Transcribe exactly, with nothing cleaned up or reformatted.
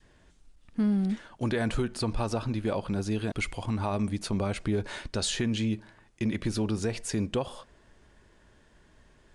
Hm. Und er enthüllt so ein paar Sachen, die wir auch in der Serie besprochen haben, wie zum Beispiel, dass Shinji in Episode sechzehn doch